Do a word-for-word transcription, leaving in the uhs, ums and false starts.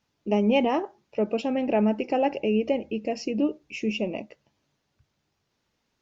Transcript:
Gainera, proposamen gramatikalak egiten ikasi du Xuxenek.